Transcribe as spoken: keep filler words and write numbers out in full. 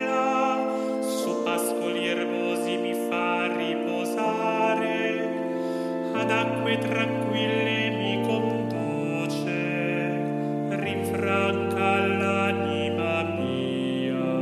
Su pascoli erbosi mi fa riposare, ad acque tranquille mi conduce, rinfranca l'anima mia.